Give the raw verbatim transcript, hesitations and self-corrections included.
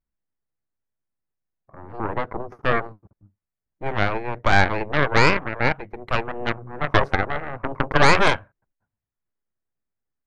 Ờ, nhưng mà nó cũng thơm. Với lại trà thì nó là lá, mà lá thì trên cây năm năm nó khổ sở, nó không không có lá ha.